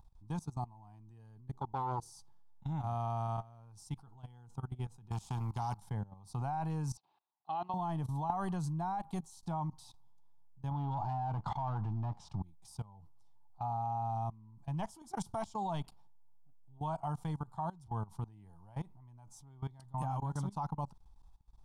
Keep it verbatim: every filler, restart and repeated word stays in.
this is on the line, the Nicol Bolas mm. uh, Secret Lair thirtieth edition God Pharaoh. So that is on the line. If Lowry does not get stumped, then we will add a card next week. So, um, and next week's our special, like, what our favorite cards were for the year, right? I mean, that's what we got going yeah, on. Yeah, we're going to talk about the